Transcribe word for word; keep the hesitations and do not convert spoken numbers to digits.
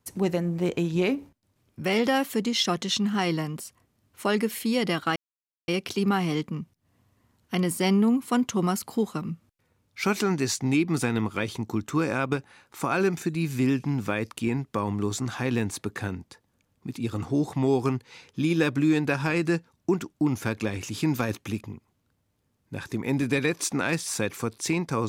within the E U. Wälder für die schottischen Highlands. Folge vier der Reihe Klimahelden. Eine Sendung von Thomas Kruchem. Schottland ist neben seinem reichen Kulturerbe vor allem für die wilden, weitgehend baumlosen Highlands bekannt. Mit ihren Hochmooren, lila blühender Heide und unvergleichlichen Waldblicken. Nach dem Ende der letzten Eiszeit vor zehntausend